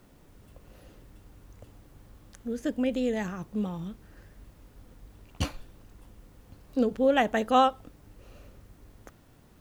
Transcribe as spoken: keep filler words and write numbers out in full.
รู้สึกไม่ดีเลยค่ะคุณหมอหนูพูดอะไรไปก็